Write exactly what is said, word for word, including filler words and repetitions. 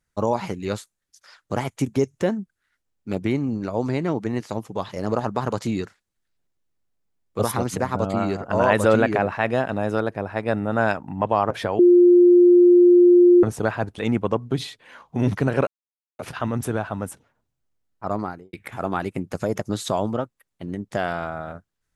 مراحل يا اسطى، مراحل كتير جدا ما بين العوم هنا وبين إنك تعوم في بحر. يعني انا بروح البحر بطير، بروح اصلا اعمل سباحه بطير، انا انا اه عايز اقول لك على بطير. حاجه انا عايز اقول لك على حاجه ان انا ما بعرفش اعوم سباحه، بتلاقيني بضبش وممكن اغرق في حمام سباحه مثلا. حرام عليك، حرام عليك، انت فايتك نص عمرك ان انت